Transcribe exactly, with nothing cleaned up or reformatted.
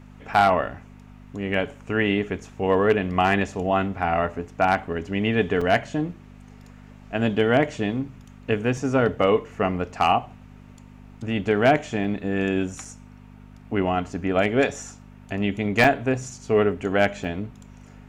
power. We got three if it's forward and minus one power if it's backwards. We need a direction. And the direction, if this is our boat from the top, the direction is, we want it to be like this. And you can get this sort of direction